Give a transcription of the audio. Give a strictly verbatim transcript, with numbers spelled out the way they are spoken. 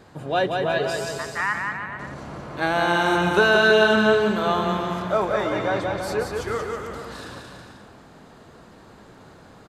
white rice. And then, um... oh, hey, you guys want to sit? Sure.